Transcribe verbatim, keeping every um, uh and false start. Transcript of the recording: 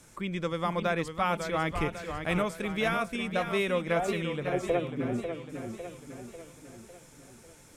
quindi dovevamo quindi dare dovevamo spazio dare anche, spazio anche ai nostri inviati. Ai nostri inviati davvero grazie mille per essere venuti.